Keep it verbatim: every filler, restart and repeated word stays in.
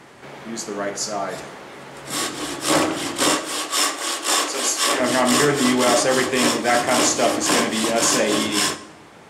use the right side. So, you know, I'm here in the U S, everything, that kind of stuff is going to be S A E.